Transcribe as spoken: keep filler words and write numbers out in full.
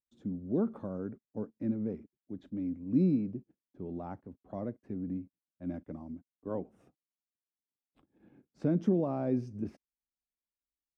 to work hard or innovate, which may lead to a lack of productivity and economic growth. Centralized